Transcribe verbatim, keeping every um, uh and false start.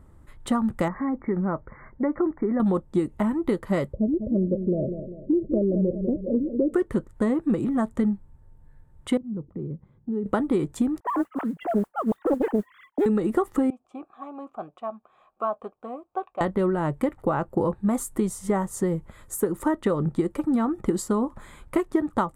Trong cả hai trường hợp, đây không chỉ là một dự án được hệ thống thành luật lệ, nhưng còn là một đáp ứng đối với thực tế Mỹ Latin. Trên lục địa, người bản địa chiếm tám phần trăm, người Mỹ gốc Phi chiếm hai mươi phần trăm, và thực tế tất cả đều là kết quả của mestizaje, sự pha trộn giữa các nhóm thiểu số, các dân tộc